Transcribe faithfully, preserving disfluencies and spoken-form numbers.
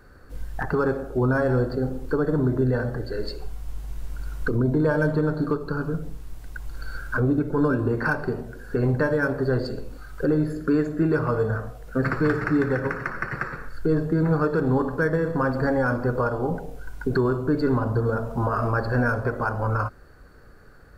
একেবারে কোনায় রয়েছে, তবে এটাকে মিডিলে আনতে চাইছি। তো মিডিলে আনার জন্য কি করতে হবে, আমি যদি কোনো লেখাকে সেন্টারে আনতে চাইছি তাহলে এই স্পেস দিলে হবে না। আমি স্পেস দিয়ে দেখো, স্পেস দিয়ে আমি হয়তো নোটপ্যাডের মাঝখানে আনতে পারবো, কিন্তু ওয়েব পেজের মাধ্যমে মাঝখানে আনতে পারবো না।